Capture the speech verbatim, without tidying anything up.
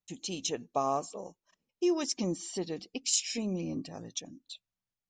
to teach at Basel, he was considered extremely intelligent.